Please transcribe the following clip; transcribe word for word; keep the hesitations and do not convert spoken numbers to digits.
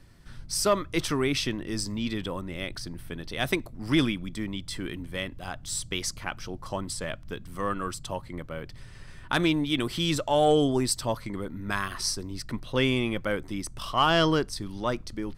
Some iteration is needed on the X Infinity. I think really we do need to invent that space capsule concept that Werner's talking about. I mean, you know, he's always talking about mass, and he's complaining about these pilots who like to be able